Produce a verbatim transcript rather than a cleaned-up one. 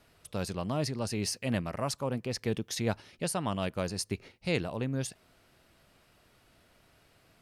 Taisilla naisilla siis enemmän raskauden keskeytyksiä ja samanaikaisesti heillä oli myös